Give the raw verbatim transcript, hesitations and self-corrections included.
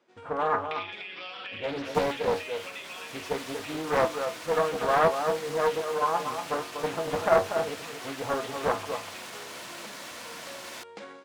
Then he said that, he said, did you uh, put on gloves when you held the Quran? You first put on gloves when you held the Quran.